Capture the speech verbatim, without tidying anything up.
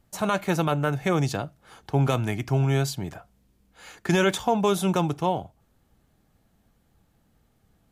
산악회에서 만난 회원이자 동갑내기 동료였습니다. 그녀를 처음 본 순간부터